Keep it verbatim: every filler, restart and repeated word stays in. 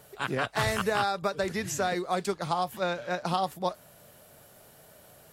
Yeah, and uh, but they did say I took half, uh, half what.